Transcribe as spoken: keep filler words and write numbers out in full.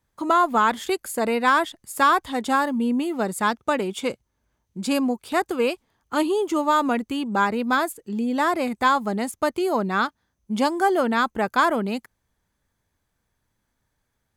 માં વાર્ષિક સરેરાશ સાત હજાર મીમી વરસાદ પડે છે, જે મુખ્યત્વે અહીં જોવા મળતી બારેમાસ લીલા રહેતા વનસ્પતિઓના જંગલોના પ્રકારોને